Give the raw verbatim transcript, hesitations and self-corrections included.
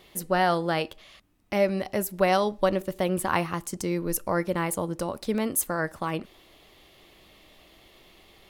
as well. Like, um, as well, one of the things that I had to do was organise all the documents for our client.